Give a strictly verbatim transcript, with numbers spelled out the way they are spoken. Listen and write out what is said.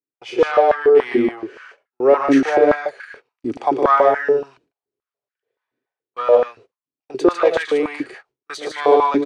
shower? Do you run a track? Do you pump iron? Well, until next week, Mister Malik.